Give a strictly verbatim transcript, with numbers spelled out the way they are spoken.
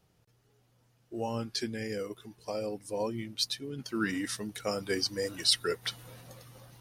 Juan Tineo compiled volumes two and three from Conde's manuscript.